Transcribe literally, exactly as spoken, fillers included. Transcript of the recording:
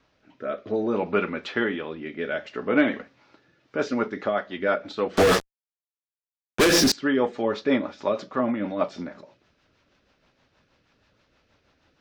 that little bit of material you get extra. But anyway, depending with the caulk you got and so forth. This is three oh four stainless. Lots of chromium, lots of nickel.